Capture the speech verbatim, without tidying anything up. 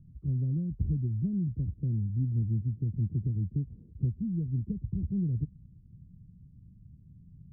qu'en Valais, près de vingt mille personnes vivent dans une situation de précarité, soit six virgule quatre pour cent de la population.